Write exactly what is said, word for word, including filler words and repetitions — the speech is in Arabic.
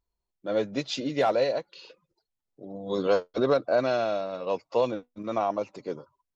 ما مديتش ايدي على اي اكل، وغالبا انا غلطان ان انا عملت كده.